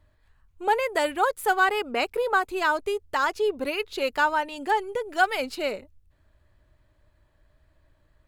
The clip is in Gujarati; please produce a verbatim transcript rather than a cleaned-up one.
મને દરરોજ સવારે બેકરીમાંથી આવતી તાજી બ્રેડ શેકાવાની ગંધ ગમે છે.